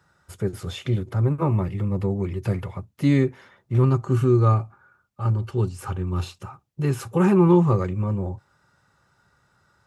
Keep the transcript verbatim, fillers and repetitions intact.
スペースを仕切るための、まあ、いろんな道具を入れたりとかっていう、いろんな工夫が、あの、当時されました。で、そこら辺のノウハウが今の